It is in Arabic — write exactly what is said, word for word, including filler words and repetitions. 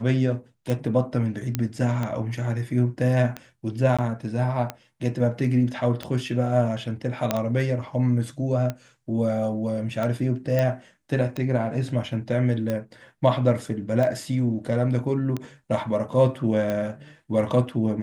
عربية، جت بطة من بعيد بتزعق أو مش عارف إيه وبتاع، وتزعق تزعق، جت بقى بتجري بتحاول تخش بقى عشان تلحق العربية، راح هم مسكوها و- ومش عارف إيه وبتاع. طلعت تجري على القسم عشان تعمل محضر في البلاسي والكلام ده كله. راح بركات و بركات